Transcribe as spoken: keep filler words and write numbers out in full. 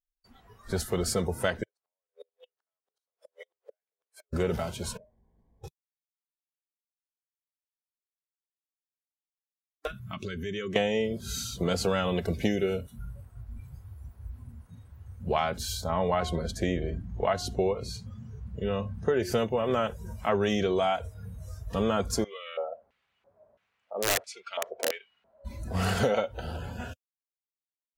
just for the simple fact that you feel good about yourself. I play video games, mess around on the computer, watch, I don't watch much T V, watch sports, you know, pretty simple. I'm not, I read a lot. I'm not too, uh, I'm not too complicated.